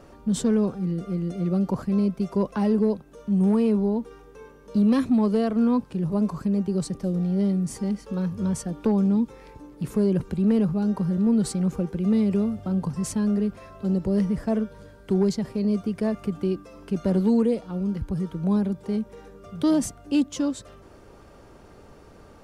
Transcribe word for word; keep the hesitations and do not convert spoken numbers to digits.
no solo el, el, el banco genético, algo nuevo y más moderno que los bancos genéticos estadounidenses, más, más a tono, y fue de los primeros bancos del mundo, si no fue el primero, bancos de sangre, donde podés dejar tu huella genética que, te, que perdure aún después de tu muerte. Todos hechos